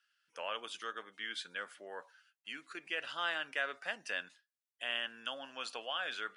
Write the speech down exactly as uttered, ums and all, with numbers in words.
thought it was a drug of abuse, and therefore you could get high on gabapentin and no one was the wiser